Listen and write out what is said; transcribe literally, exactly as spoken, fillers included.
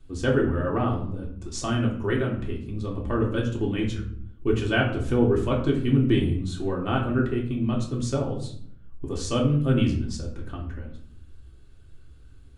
was everywhere around, that sign of great undertakings on the part of vegetable nature, which is apt to fill reflective human beings who are not undertaking much themselves with a sudden uneasiness at the contrast.